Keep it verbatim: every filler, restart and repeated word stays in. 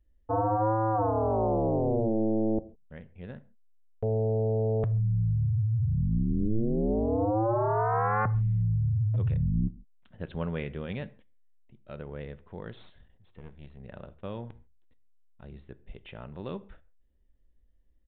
Right, hear that? Okay, that's one way of doing it. The other way, of course, instead of using the L F O, I'll use the pitch envelope.